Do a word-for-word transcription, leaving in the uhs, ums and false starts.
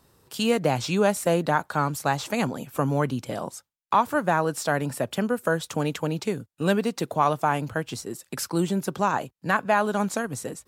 kia-usa.com slash family for more details. Offer valid starting September first, twenty twenty-two. Limited to qualifying purchases. Exclusions apply. Not valid on services.